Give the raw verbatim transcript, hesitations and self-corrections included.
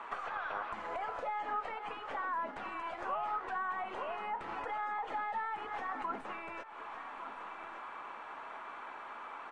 Eu quero ver quem tá aqui no baile pra adorar e pra curtir.